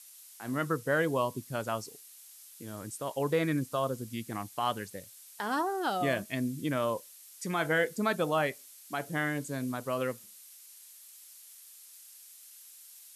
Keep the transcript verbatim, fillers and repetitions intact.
I remember very well because I was, you know, installed, ordained and installed as a deacon on Father's Day. Oh. Yeah, and you know, to my very to my delight, my parents and my brother